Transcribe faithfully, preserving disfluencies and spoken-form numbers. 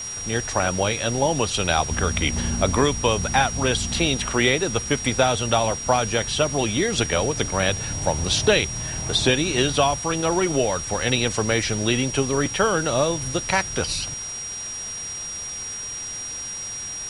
near Tramway and Lomas in Albuquerque. A group of at-risk teens created the fifty thousand dollar project several years ago with a grant from the state. The city is offering a reward for any information leading to the return of the cactus.